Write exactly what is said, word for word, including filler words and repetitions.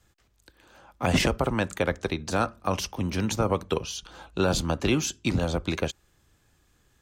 Això permet caracteritzar els conjunts de vectors, les matrius i les aplicacions.